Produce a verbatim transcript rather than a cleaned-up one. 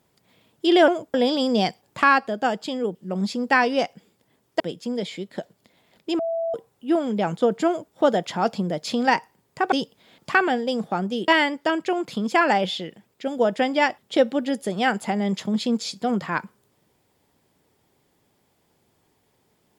一六零零年，他得到进入隆兴大院北京的许可，立马用两座钟获得朝廷的青睐。他他们令皇帝，但当钟停下来时，中国专家却不知怎样才能重新启动它。